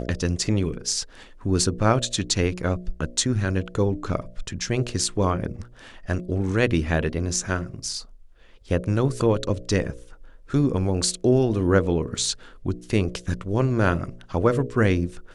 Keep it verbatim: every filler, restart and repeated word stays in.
at Antinous, who was about to take up a two-handed gold cup to drink his wine, and already had it in his hands. He had no thought of death. Who amongst all the revelers would think that one man, however brave,